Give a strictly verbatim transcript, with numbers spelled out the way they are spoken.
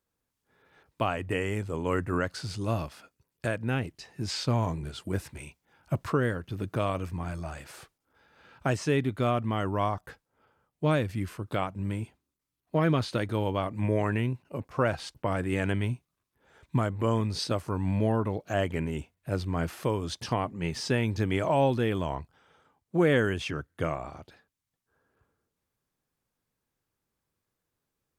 By day the Lord directs his love. At night his song is with me, a prayer to the God of my life. I say to God, my rock, why have you forgotten me? Why must I go about mourning, oppressed by the enemy? My bones suffer mortal agony as my foes taunt me, saying to me all day long, where is your God?